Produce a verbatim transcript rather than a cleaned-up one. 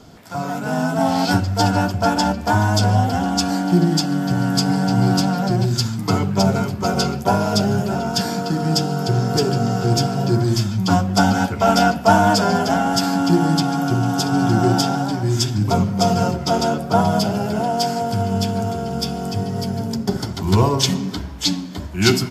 Love, it's